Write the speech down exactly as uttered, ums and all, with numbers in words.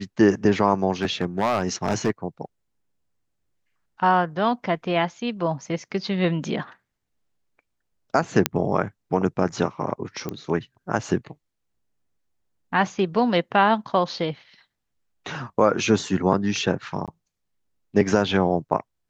des, des gens à manger chez moi, ils sont assez contents. Ah, donc, ah, t'es assez bon, c'est ce que tu veux me dire. Assez bon, ouais, pour ne pas dire euh, autre chose, oui, assez bon. Assez bon, mais pas encore chef. Ouais, je suis loin du chef, hein. N'exagérons pas.